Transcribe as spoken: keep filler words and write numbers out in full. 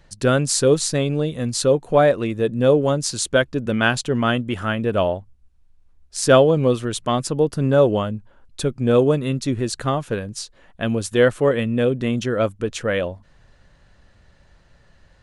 done so sanely and so quietly that no one suspected the mastermind behind it all. Selwyn was responsible to no one, took no one into his confidence, and was therefore in no danger of betrayal.